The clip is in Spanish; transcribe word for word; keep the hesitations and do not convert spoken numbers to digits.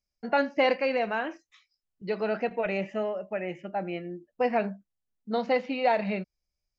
tan cerca y demás, yo creo que por eso, por eso también, pues an- no sé si Argentina